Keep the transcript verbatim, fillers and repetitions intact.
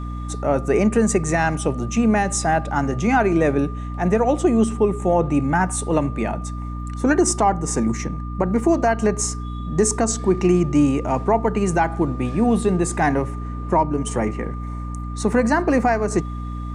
uh, the entrance exams of the GMAT, SAT and the J R E level, and they're also useful for the maths Olympiads. So let us start the solution. But before that, let's discuss quickly the uh, properties that would be used in this kind of problems right here. So for example, if I was